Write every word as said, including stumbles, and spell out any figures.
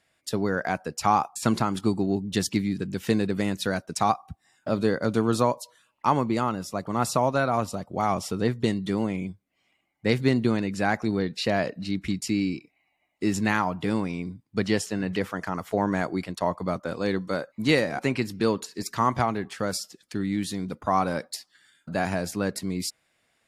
to where at the top, sometimes Google will just give you the definitive answer at the top of their of the results. I'm gonna be honest, like when I saw that, I was like, wow, so they've been doing they've been doing exactly what Chat G P T is now doing, but just in a different kind of format. We can talk about that later. But yeah, I think it's built, it's compounded trust through using the product that has led to me